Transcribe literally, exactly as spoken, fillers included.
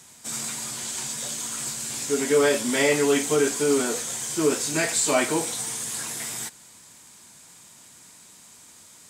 I'm going to go ahead and manually put it through, a, through its next cycle.